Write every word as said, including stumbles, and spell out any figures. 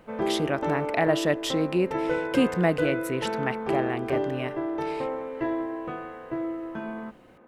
Síratnánk elesettségét, két megjegyzést meg kell engednie.